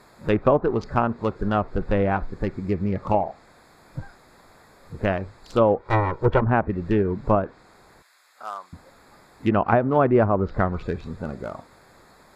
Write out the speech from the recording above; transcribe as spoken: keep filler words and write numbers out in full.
They felt it was conflict enough that they asked if they could give me a call. Okay, so, uh, which I'm happy to do, but, um, you know, I have no idea how this conversation is going to go.